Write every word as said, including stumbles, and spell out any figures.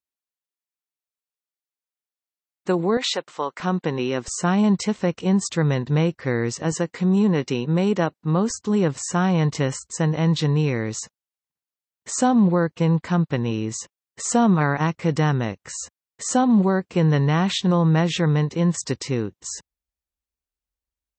The Worshipful Company of Scientific Instrument Makers is a community made up mostly of scientists and engineers. Some work in companies. Some are academics. Some work in the National Measurement Institutes.